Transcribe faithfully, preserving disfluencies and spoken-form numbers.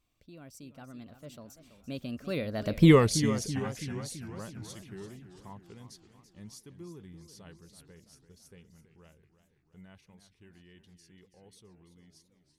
P R C government officials making clear that the P R C's actions threaten security, confidence, and stability in cyberspace, the statement read. The National Security Agency also released